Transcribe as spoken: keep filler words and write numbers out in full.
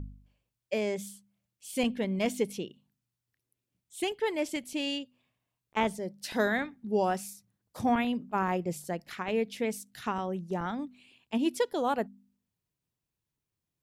is synchronicity. Synchronicity as a term was coined by the psychiatrist Carl Jung, and he took a lot of